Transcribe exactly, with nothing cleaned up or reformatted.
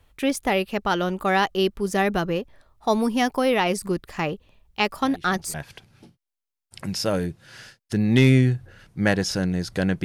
ত্ৰিছ তাৰিখে পালন কৰা এই পূজাৰ বাবে সমূহীয়াকৈ ৰাইজ গোট খাই এখন আঠ And so the new medicine is going to be